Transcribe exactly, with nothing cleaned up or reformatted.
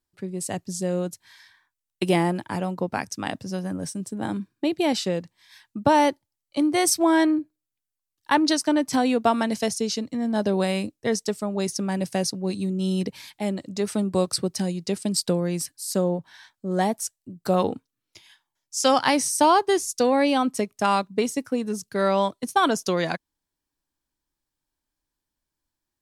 previous episodes. Again, I don't go back to my episodes and listen to them. Maybe I should. But in this one, I'm just going to tell you about manifestation in another way. There's different ways to manifest what you need, and different books will tell you different stories. So let's go. So I saw this story on TikTok. Basically, this girl, it's not a story.